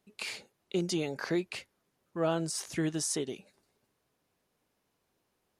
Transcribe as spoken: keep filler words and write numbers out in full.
Indian Creek runs through the city.